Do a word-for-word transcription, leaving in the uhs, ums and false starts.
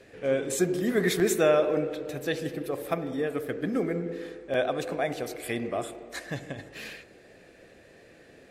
Äh, es sind liebe Geschwister und tatsächlich gibt es auch familiäre Verbindungen, äh, aber ich komme eigentlich aus Krenbach.